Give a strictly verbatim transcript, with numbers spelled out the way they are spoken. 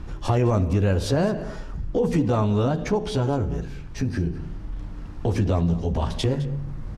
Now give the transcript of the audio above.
hayvan girerse o fidanlığa çok zarar verir. Çünkü o fidanlık, o bahçe